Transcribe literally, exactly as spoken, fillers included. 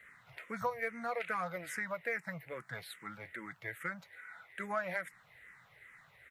We've got to get another dog and see what they think about this. Will they do it different? Do I have